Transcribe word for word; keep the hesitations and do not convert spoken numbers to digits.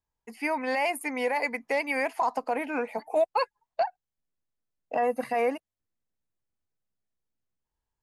فيهم لازم يراقب التاني ويرفع تقارير للحكومة. يعني تخيلي.